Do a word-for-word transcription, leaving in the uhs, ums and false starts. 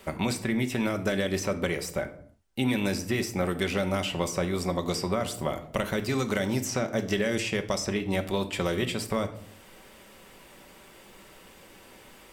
мы стремительно отдалялись от Бреста. Именно здесь, на рубеже нашего союзного государства, проходила граница, отделяющая последний оплот человечества